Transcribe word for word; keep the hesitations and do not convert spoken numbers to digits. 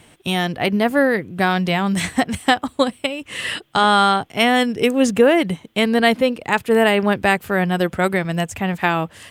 And I'd never gone down that, that way. Uh, and it was good. And then I think after that, I went back for another program. And that's kind of how